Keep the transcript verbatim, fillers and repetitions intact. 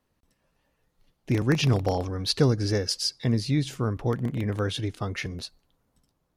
The original ballroom still exists and is used for important university functions.